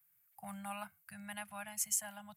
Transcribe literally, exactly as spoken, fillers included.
kunnolla kymmenen vuoden sisällä, mutta